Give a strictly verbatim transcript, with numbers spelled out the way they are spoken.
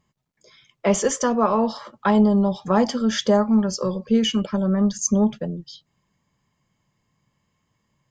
Es ist aber auch eine noch weitere Stärkung des Europäischen Parlaments notwendig.